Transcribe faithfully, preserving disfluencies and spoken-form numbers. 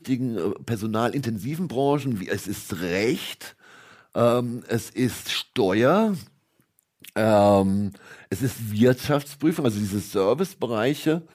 personalintensiven Branchen, wie es ist Recht, ähm, es ist Steuer, ähm, es ist Wirtschaftsprüfung, also diese Servicebereiche.